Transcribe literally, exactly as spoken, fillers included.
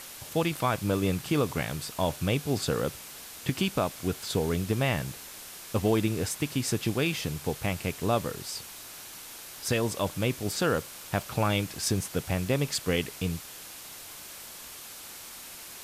forty-five million kilograms of maple syrup to keep up with soaring demand, avoiding a sticky situation for pancake lovers. Sales of maple syrup have climbed since the pandemic spread in